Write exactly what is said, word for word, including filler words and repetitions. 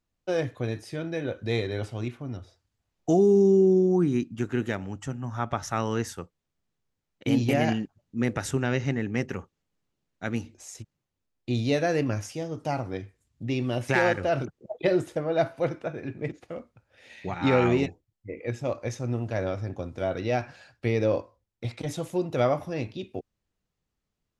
La desconexión de, lo- de, de los audífonos. Uy, yo creo que a muchos nos ha pasado eso. En, Y en ya, el, me pasó una vez en el metro, a mí. sí, y ya era demasiado tarde. Demasiado Claro. tarde. Habían cerrado las puertas del metro. Y olvidé, Wow. eso, eso nunca lo vas a encontrar ya. Pero es que eso fue un trabajo en equipo.